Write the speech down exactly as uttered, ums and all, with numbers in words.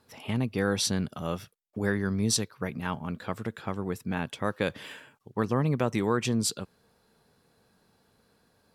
Hannah Garrison of Wear Your Music right now on Cover to Cover with Matt Tarka. We're learning about the origins of